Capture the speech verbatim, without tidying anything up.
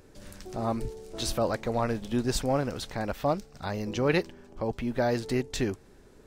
Um, just felt like I wanted to do this one, and it was kind of fun. I enjoyed it. Hope you guys did too.